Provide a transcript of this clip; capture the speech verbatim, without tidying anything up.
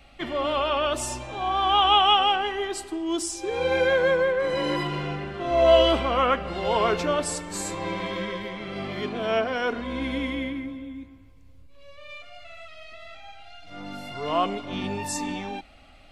Was eyes to see, all her gorgeous scenery. From Inziu